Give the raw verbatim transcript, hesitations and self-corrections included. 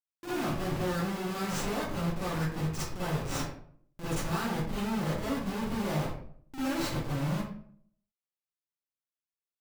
Performing one step before it takes place. Describe it in the M V D A. Most of them